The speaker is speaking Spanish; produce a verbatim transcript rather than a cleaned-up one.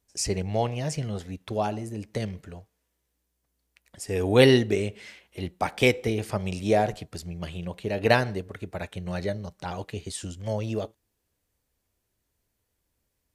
ceremonias y en los rituales del templo. Se devuelve el paquete familiar, que pues me imagino que era grande, porque para que no hayan notado que Jesús no iba